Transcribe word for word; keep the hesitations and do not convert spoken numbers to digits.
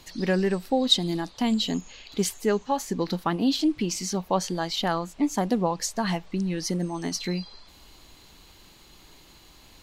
With a little fortune and attention, it is still possible to find ancient pieces of fossilized shells inside the rocks that have been used in the monastery.